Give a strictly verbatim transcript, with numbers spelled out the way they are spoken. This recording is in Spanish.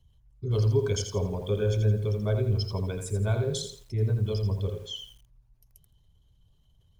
Los buques con motores lentos marinos convencionales tienen dos motores.